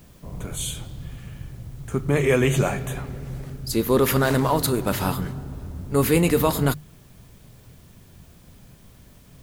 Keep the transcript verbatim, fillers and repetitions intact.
Das tut mir ehrlich leid. Sie wurde von einem Auto überfahren. Nur wenige Wochen nach...